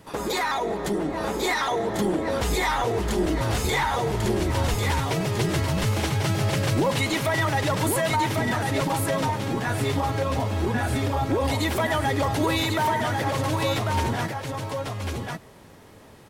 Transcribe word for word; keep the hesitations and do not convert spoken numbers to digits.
Ukijifanya unajua kusema, unajua kusema, unazibwa mdomo, unazibwa mdomo. Ukijifanya unajua kuimba, unajua kuimba.